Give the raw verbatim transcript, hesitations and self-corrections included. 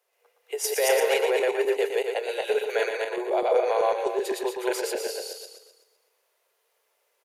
His family went with him, and the little man grew up among political prisoners.